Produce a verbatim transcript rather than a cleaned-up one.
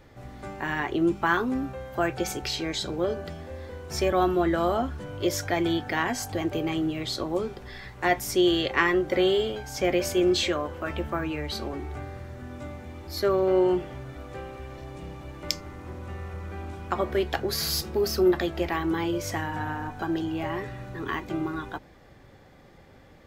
uh, Impang, forty-six years old. Si Romulo Iscaligas, twenty-nine years old. At si Andre Cerecincio, forty-four years old. So, ako po'y taus-pusong nakikiramay sa pamilya ng ating mga kapatid.